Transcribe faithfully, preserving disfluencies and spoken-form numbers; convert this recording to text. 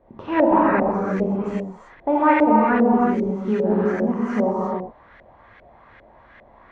Care about business. They like the mind business you want, and that's all.